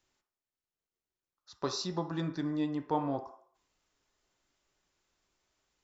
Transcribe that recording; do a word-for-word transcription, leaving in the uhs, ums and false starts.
спасибо блин ты мне не помог